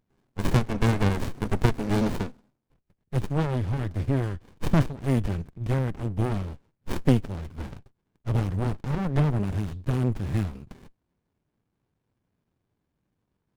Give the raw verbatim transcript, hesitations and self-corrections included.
the people there with the people uniform. It's really hard to hear Special Agent Garrett O'Boyle speak like that about what our government has done to him.